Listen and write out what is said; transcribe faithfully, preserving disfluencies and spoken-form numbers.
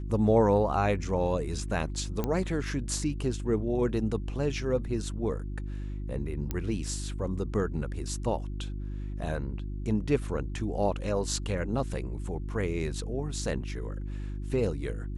The moral I draw is that the writer should seek his reward in the pleasure of his work and in release from the burden of his thought, and, indifferent to aught else, care nothing for praise or censure, failure